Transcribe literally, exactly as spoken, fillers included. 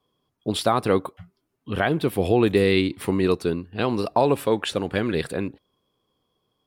ontstaat er ook ruimte voor Holiday, voor Middleton. Hè, omdat alle focus dan op hem ligt. En